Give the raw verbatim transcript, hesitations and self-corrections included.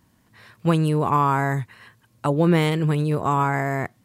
when you are a woman, when you are